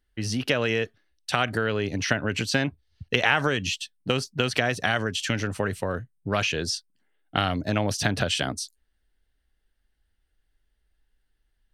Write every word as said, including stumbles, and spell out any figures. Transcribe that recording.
Zeke Elliott, Todd Gurley, and Trent Richardson. They averaged, those those guys averaged two hundred forty-four rushes um, and almost ten touchdowns.